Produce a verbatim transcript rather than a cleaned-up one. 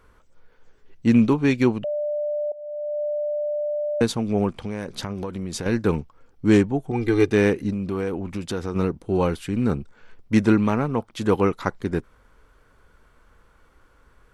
인도 외교부도 성공을 통해 장거리 미사일 등 외부 공격에 대해 인도의 우주 자산을 보호할 수 있는 믿을 만한 억지력을 갖게 됐다.